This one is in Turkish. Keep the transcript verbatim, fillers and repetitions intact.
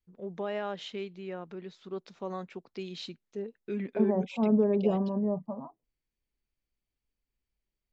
O bayağı şeydi ya, böyle suratı falan çok değişikti. Öl Evet, ölmüştü sonra gibi böyle gerçekten. canlanıyor falan.